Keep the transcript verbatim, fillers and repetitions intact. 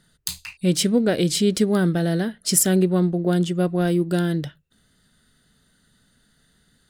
Ekibuga ekiyitibwa Mbalala kisangibwa mu bugwanjuba bwa Uganda.